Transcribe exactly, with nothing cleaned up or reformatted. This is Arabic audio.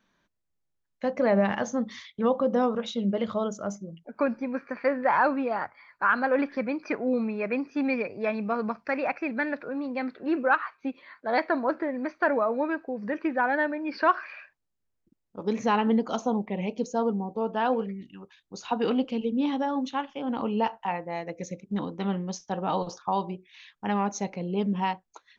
فاكره ده اصلا. الموقف ده ما بيروحش من بالي خالص اصلا. كنتي مستفزه قوي يعني. عمال اقول لك يا بنتي قومي يا بنتي م- يعني ب- بطلي اكل البان، لا تقومي من جنب تقولي براحتي، لغايه ما قلت للمستر واقومك وفضلتي زعلانه مني شهر. فضلت زعلانه منك اصلا وكرهاكي بسبب الموضوع ده وال- واصحابي يقول لي كلميها بقى ومش عارفه ايه، وانا اقول لا، ده ده كسفتني قدام المستر بقى واصحابي، وانا ما عدتش اكلمها.